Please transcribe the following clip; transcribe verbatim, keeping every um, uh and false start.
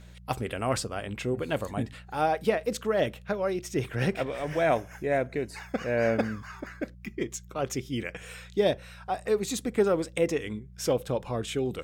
I've made an arse of that intro, but never mind. Uh, yeah, it's Greg. How are you today, Greg? I'm, I'm well. Yeah, I'm good. Um... Good. Glad to hear it. Yeah, uh, it was just because I was editing Soft Top Hard Shoulder